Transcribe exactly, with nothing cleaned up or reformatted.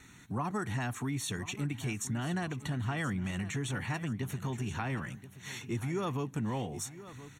Robert Half research indicates nine out of ten hiring managers are having difficulty hiring. If you have open roles,